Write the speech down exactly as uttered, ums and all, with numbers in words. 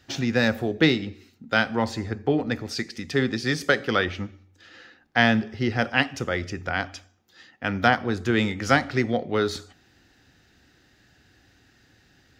Actually, therefore, be that Rossi had bought nickel sixty-two. This is speculation. And he had activated that. And that was doing exactly what was